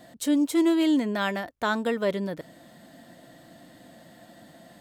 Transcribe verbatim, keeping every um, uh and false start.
ഝുഞ്ഝുനുവിൽ നിന്നാണ് താങ്കൾ വരുന്നത്.